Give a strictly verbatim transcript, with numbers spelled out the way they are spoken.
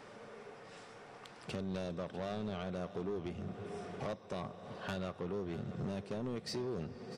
كلا بران على قلوبهم، غطى على قلوبهم ما كانوا يكسبون.